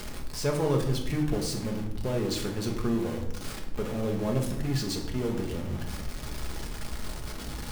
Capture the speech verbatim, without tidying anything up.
Several of his pupils submitted plays for his approval, but only one of the pieces appealed to him.